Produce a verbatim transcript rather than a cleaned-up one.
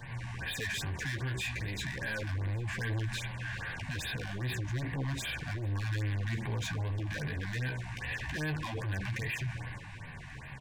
sixteen favorites. You can easily add more favorites. There's uh, recent reports. I'm running reports, I will do that in a minute. And open application.